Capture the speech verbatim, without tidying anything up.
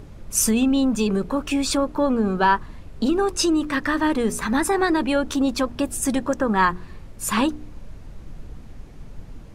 睡眠時無呼吸症候群は命に関わるさまざまな病気に直結することが最